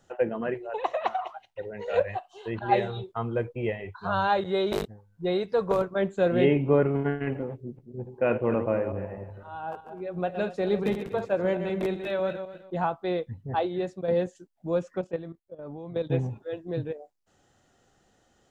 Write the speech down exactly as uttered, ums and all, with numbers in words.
तक हमारी सर्वेंट आ रहे हैं, तो इसलिए हम हम लकी हैं इसमें। हाँ यही यही तो गवर्नमेंट सर्वेंट, यही गवर्नमेंट का थोड़ा फायदा है। हाँ मतलब सेलिब्रिटी को सर्वेंट नहीं मिलते और यहाँ पे आई ए एस महेश बोस को वो मिल रहे, सर्वेंट मिल रहे हैं।